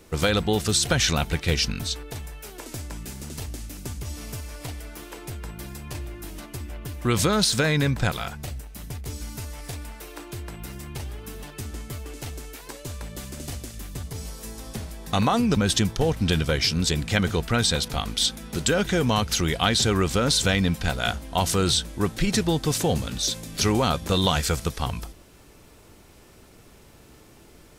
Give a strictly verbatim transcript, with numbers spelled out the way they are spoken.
available for special applications. Reverse vane impeller. Among the most important innovations in chemical process pumps, the Derco Mark three I S O reverse vane impeller offers repeatable performance throughout the life of the pump.